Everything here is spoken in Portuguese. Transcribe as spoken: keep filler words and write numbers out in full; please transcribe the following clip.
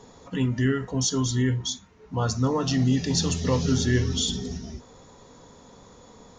aprender com seus erros, mas não admitem seus próprios erros.